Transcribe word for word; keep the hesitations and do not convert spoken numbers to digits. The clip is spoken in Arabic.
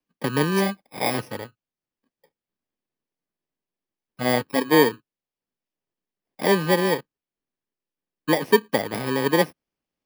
تمانية عشرة كربون الذرات لا ستة، ده احنا مدرسة